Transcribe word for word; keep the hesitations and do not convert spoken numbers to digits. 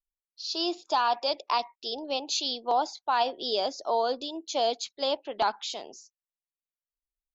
She started acting when she was five years old in church play productions.